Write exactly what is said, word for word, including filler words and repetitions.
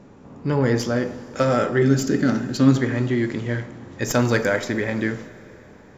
No way, it's like uh realistic, huh? If someone's behind you, you can hear. It sounds like they're actually behind you.